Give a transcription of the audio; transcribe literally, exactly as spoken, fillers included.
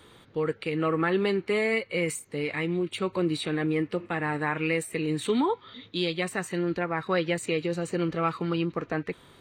porque normalmente este hay mucho condicionamiento para darles el insumo y ellas hacen un trabajo, ellas y ellos hacen un trabajo muy importante